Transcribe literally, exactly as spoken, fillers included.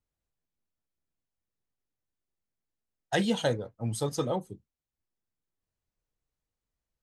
اي حاجه، او مسلسل او فيلم.